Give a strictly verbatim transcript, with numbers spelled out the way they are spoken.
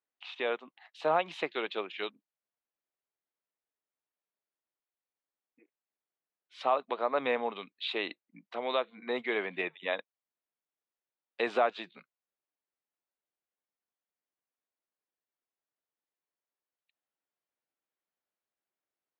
kişi yaratın. Sen hangi sektörde çalışıyordun? Sağlık Bakanlığı'nda memurdun. Şey, tam olarak ne görevindeydin yani? Eczacıydın.